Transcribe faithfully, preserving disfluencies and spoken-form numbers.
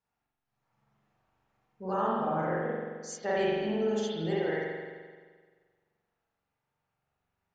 Lombard studied English literature.